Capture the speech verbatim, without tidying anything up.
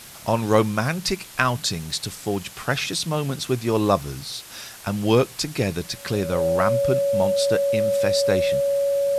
on romantic outings to forge precious moments with your lovers and work together to clear the rampant monster infestation.